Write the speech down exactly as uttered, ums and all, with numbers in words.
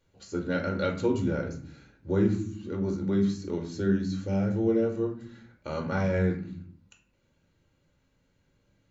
So I, I told you guys, Wave it was Wave or Series Five or whatever. Um, I had